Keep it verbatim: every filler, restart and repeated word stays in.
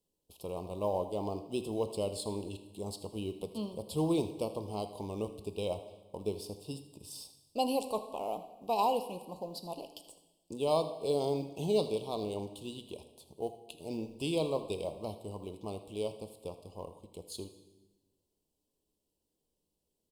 efter andra lagar. Man vidtog åtgärder som gick ganska på djupet. Mm. Jag tror inte att de här kommer att upp till det av det vi sett hittills. Men helt kort bara då. Vad är det för information som har läckt? Ja, en hel del handlar ju om kriget. Och en del av det verkar ha blivit manipulerat efter att det har skickats ut